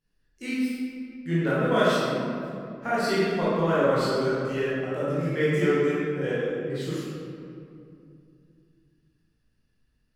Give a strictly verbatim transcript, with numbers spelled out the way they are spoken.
İlk günden de başlayayım. Her şey patlamaya başladı diye hatta The Big Bang Theory'nin, eee, meşhur